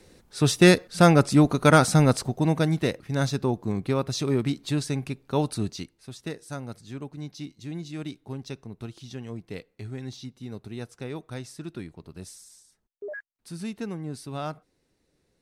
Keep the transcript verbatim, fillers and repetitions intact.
そしてさんがつようかからさんがつここのかにてフィナンシェトークン受け渡し及び抽選結果を通知。そしてさんがつじゅうろくにちじゅうにじよりコインチェックの取引所において エフエヌシーティー の取り扱いを開始するということです。続いてのニュースは